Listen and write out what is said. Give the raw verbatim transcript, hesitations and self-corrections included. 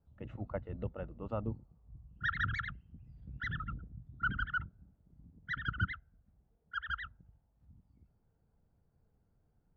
keď fúkate dopredu, dozadu.